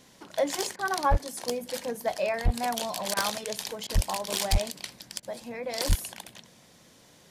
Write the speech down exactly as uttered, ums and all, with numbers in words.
It's just kind of hard to squeeze because the air in there won't allow me to squish it all the way. But here it is.